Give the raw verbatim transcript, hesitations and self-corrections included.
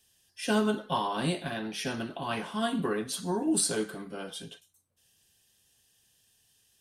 Sherman I and Sherman I hybrids were also converted.